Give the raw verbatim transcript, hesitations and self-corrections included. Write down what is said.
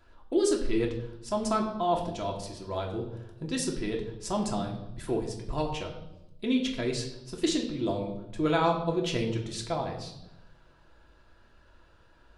Wallace appeared sometime after Jarvis's arrival and disappeared sometime before his departure, in each case sufficiently long to allow of a change of disguise.